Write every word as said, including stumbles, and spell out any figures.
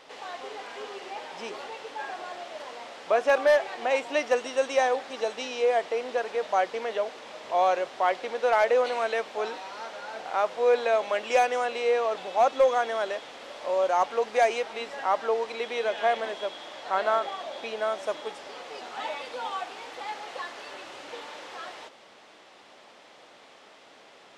जी बस यार मैं मैं इसलिए जल्दी जल्दी आया हूँ कि जल्दी ये अटेंड करके पार्टी में जाऊँ, और पार्टी में तो राडे होने वाले हैं, फुल फुल मंडली आने वाली है और बहुत लोग आने वाले हैं, और आप लोग भी आइए प्लीज़। आप लोगों के लिए भी रखा है मैंने सब खाना पीना सब कुछ।